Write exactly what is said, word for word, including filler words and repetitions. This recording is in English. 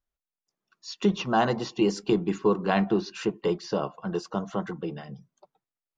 Stitch manages to escape before Gantu's ship takes off and is confronted by Nani.